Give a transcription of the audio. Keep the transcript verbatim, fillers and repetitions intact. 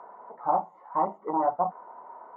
Pass heißt in der Fach